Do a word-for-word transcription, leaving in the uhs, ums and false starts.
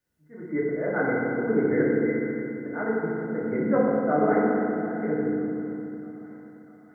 இந்த விஷயத்தில் நான் எனக்கு ஒரு எழுதுகிறேன். என்னால் எங்கே பார்த்தாலும்